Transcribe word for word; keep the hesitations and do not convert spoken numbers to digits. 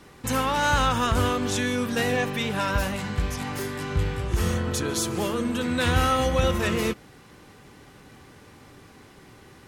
Times you've left behind. Just wonder now, will they